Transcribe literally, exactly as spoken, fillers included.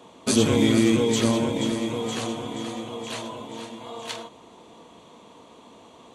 زهید جان